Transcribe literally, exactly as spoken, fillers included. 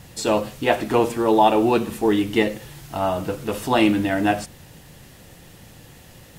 So you have to go through a lot of wood before you get uh, the, the flame in there, and that's